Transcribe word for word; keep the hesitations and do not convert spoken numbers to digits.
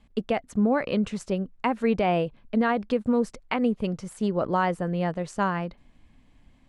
It gets more interesting every day, and I'd give most anything to see what lies on the other side.